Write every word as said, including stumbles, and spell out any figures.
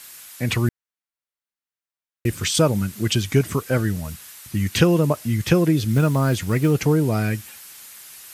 and to receive for settlement, which is good for everyone. The utility, utilities minimize regulatory lag,